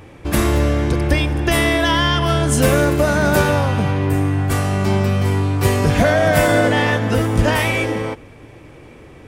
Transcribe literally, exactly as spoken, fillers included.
To think that I was above the hurt and the pain.